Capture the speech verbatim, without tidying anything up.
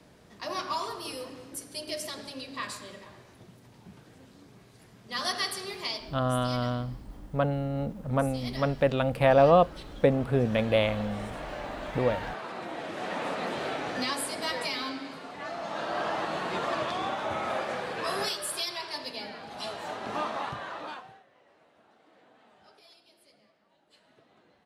I want all of you to think of something you're passionate about. Now that that's in your head, stand up. มันมันมันเป็นรังแคแล้วก็เป็นผื่นแดงๆด้วย Now sit back down. Oh wait, stand back up again. Okay, you can sit down.